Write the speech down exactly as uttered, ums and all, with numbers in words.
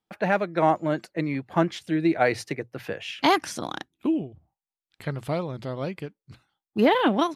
to have a gauntlet, and you punch through the ice to get the fish. Excellent. Ooh, kind of violent. I like it. Yeah, well,